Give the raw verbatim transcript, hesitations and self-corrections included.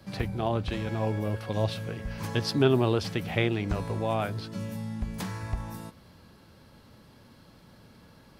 Technology and old world philosophy. It's minimalistic handling of the wines.